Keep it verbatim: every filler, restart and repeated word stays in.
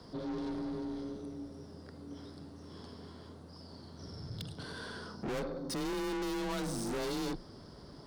والتين والزيتون